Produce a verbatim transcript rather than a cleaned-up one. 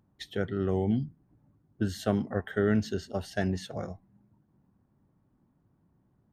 textured loam with some occurrences of sandy soil.